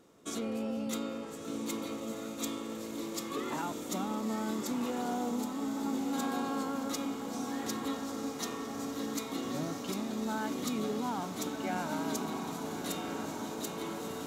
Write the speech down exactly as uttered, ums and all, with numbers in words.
Out from under your arms, looking like you long forgot.